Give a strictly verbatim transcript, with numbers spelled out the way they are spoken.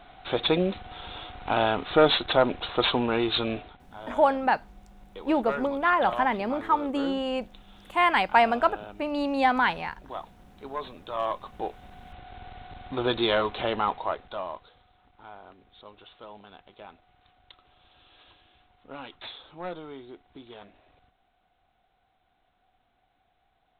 fitting. Um, first attempt for some reason. ทนแบบอยู่กับมึงได้เหรอขนาดนี้มึงทำดีแค่ไหนไปมันก็ไปมีเมียใหม่อ่ะ Well, it wasn't dark, but the video came out quite dark, um, so I'm just filming it again. Right, where do we begin?